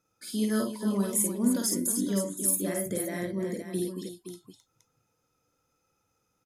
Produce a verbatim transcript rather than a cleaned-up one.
escogido como el segundo sencillo oficial del álbum de Pee Wee.